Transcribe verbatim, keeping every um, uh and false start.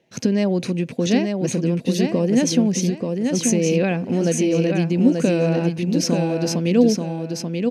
partenaires autour du projet, bah, ça demande plus de coordination aussi. De coordination Donc c'est, aussi. Voilà, on a des, on a des, des MOOC à plus de deux cent mille euros.